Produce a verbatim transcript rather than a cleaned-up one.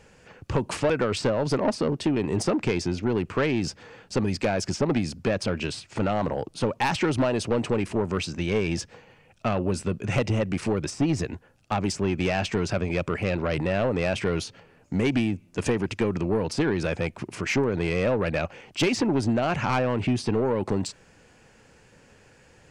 poke fun at ourselves, and also, too, in, in some cases, really praise some of these guys, because some of these bets are just phenomenal. So Astros minus one twenty-four versus the A's uh, was the head-to-head before the season. Obviously, the Astros having the upper hand right now, and the Astros may be the favorite to go to the World Series, I think, for sure, in the A L right now. Jason was not high on Houston or Oakland.